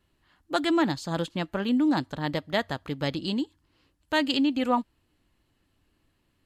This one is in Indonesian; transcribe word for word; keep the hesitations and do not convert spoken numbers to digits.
Bagaimana seharusnya perlindungan terhadap data pribadi ini? Pagi ini di ruang